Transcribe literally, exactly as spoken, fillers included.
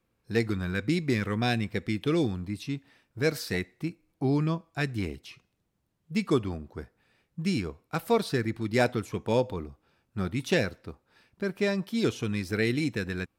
Leggo nella Bibbia in Romani capitolo undici, versetti uno a dieci. Dico dunque, Dio ha forse ripudiato il suo popolo? No, di certo, perché anch'io sono israelita della